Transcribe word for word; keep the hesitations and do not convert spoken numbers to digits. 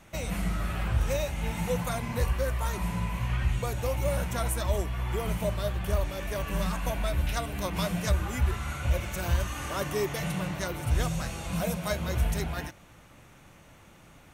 Go find the next best fight. But don't go ahead and try to say, oh, you only fought Mike McCallum, Mike McCallum. I fought Mike McCallum because Mike McCallum needed it at the time. I gave back to Mike McCallum just to help Mike. I didn't fight Mike to take Mike.